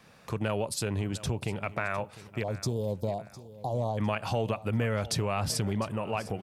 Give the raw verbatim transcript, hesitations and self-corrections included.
Cornel Watson, who was talking about the idea that A I might hold up the mirror to us and we might not like what